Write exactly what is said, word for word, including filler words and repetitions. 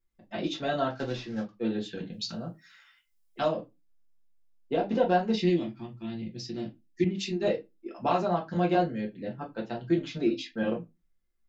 Yani içmeyen arkadaşım yok, öyle söyleyeyim sana. Ya Ya bir de bende şey var kanka, hani mesela gün içinde bazen aklıma gelmiyor bile. Hakikaten gün içinde içmiyorum.